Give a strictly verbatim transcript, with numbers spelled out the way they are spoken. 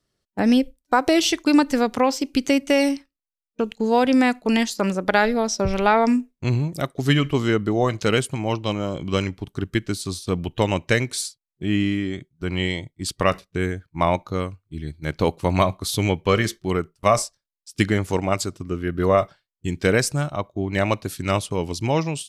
Ами, това беше. Ако имате въпроси, питайте. Ще отговориме. Ако нещо съм забравила, съжалявам. Mm-hmm. Ако видеото ви е било интересно, може да, не, да ни подкрепите с бутона Thanks и да ни изпратите малка или не толкова малка сума пари според вас. Стига информацията да ви е била интересна. Ако нямате финансова възможност,